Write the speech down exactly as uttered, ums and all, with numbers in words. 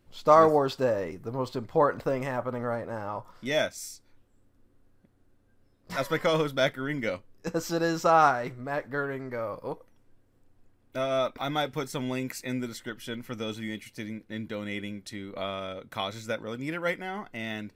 Star with... Wars Day, the most important thing happening right now. Yes. That's my co-host, Matt Garingo. Yes, it is I, Matt Garingo. Uh, I might put some links in the description for those of you interested in, in donating to uh, causes that really need it right now. And